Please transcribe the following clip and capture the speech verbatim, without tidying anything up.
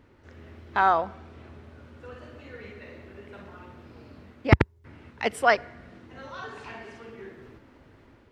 Oh. So it's a theory thing, but it's a mind thing. Yeah. It's like